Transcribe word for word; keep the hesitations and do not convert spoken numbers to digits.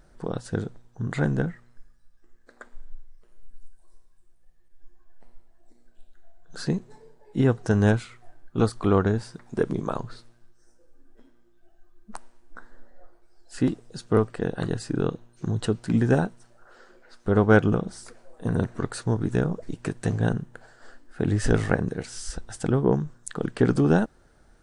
puedo hacer un render. ¿Sí? Y obtener los colores de mi mouse. Sí, espero que haya sido mucha utilidad. Espero verlos en el próximo video y que tengan felices renders. Hasta luego. Cualquier duda,